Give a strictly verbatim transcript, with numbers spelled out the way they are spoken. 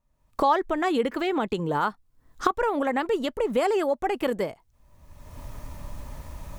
கால் பண்ணா எடுக்கவே மாட்டீங்களா? அப்புறம் உங்கள நம்பி எப்படி வேலைய ஒப்படைக்கிறது?